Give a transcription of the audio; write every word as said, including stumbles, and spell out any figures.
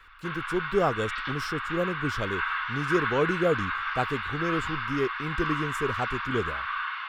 কিন্তু চোদ্দই আগস্ট উনিশশো চুরানব্বই সালে নিজের বডিগার্ডই তাকে ঘুমের ওষুধ দিয়ে ইন্টেলিজেন্সের হাতে তুলে দেয়